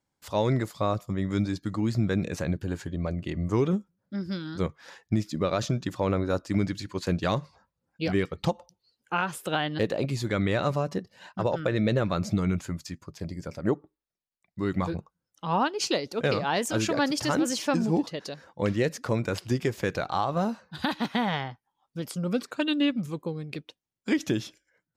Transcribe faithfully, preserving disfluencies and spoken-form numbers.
Frauen gefragt, von wegen würden sie es begrüßen, wenn es eine Pille für den Mann geben würde. Mhm. So, nicht überraschend, die Frauen haben gesagt, siebenundsiebzig Prozent ja, ja. wäre top. Astrein. Hätte eigentlich sogar mehr erwartet, aber mhm. auch bei den Männern waren es neunundfünfzig Prozent, die gesagt haben, jo, würde ich machen. Oh, nicht schlecht. Okay, ja, also, also schon mal nicht das, was ich vermutet hätte. Und jetzt kommt das dicke, fette Aber. Willst du nur, wenn es keine Nebenwirkungen gibt? Richtig.